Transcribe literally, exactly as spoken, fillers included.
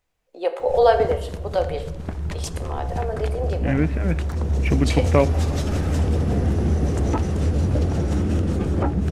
yapı olabilir. Bu da bir ihtimaldir ama dediğim gibi. Evet evet. Şu bu çok daha